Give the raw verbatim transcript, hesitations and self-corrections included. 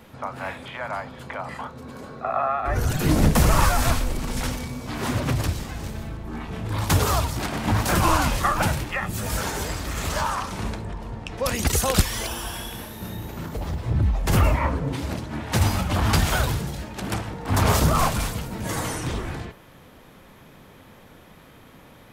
On that Jedi scum. Uh, I... Yes! Buddy, help!